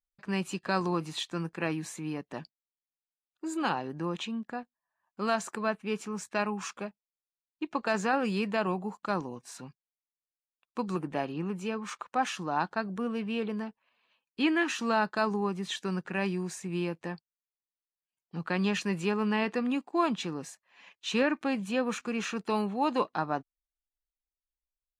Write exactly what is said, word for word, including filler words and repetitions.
как найти колодец, что на краю света. — Знаю, доченька, — ласково ответила старушка и показала ей дорогу к колодцу. Поблагодарила девушка, пошла, как было велено, и нашла колодец, что на краю света. Но, конечно, дело на этом не кончилось. Черпает девушка решетом воду, а вода